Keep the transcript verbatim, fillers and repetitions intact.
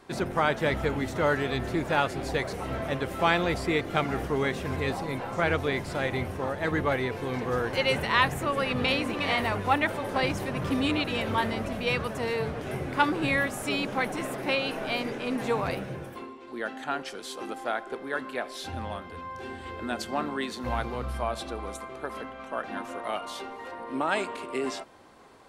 This is a project that we started in two thousand six, and to finally see it come to fruition is incredibly exciting for everybody at Bloomberg. It is absolutely amazing and a wonderful place for the community in London to be able to come here, see, participate, and enjoy. We are conscious of the fact that we are guests in London, and that's one reason why Lord Foster was the perfect partner for us. Mike is